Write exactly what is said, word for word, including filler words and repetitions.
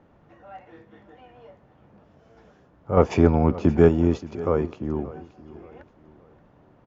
афина у тебя есть ай кью